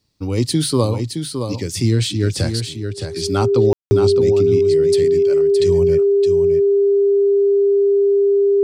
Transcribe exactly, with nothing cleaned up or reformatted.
way too slow, way too slow, because he or she or text, he or she or text is not the one, not the one who is irritated that are doing it, doing it.